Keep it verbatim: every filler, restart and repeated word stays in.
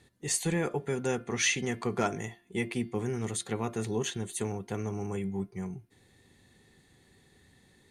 Історія оповідає про Шіня Когамі, який повинен розкривати злочини в цьому темному майбутньому.